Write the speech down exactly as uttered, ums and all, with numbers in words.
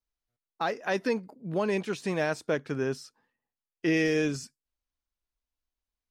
I, I think one interesting aspect to this is